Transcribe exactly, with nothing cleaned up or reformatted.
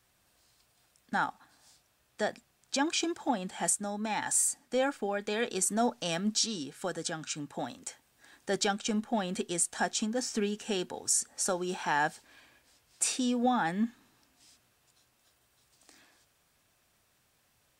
Now, the junction point has no mass, therefore there is no mg for the junction point. The junction point is touching the three cables, so we have T one